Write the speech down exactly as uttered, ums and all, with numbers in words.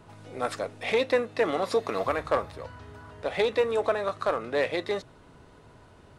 なんですか、閉店ってものすごくねお金かかるんですよ。だから閉店にお金がかかるんで、閉店